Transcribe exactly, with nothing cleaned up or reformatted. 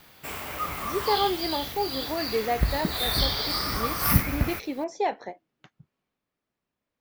Différentes dimensions du rôle des acteurs peuvent être étudiées, que nous décrivons ci-après.